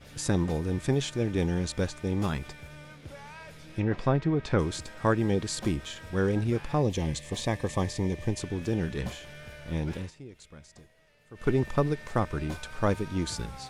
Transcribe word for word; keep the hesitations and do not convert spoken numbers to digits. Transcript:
assembled and finished their dinner as best they might. In reply to a toast, Hardy made a speech wherein he apologized for sacrificing the principal dinner dish, and, as he expressed it, for putting public property to private uses.